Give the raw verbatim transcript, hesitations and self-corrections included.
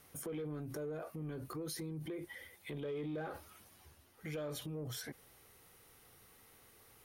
fue levantada una cruz simple en la isla Rasmussen.